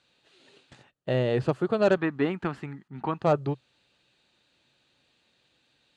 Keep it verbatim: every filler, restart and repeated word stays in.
É, eu só fui quando eu era bebê, então, assim, enquanto adulto,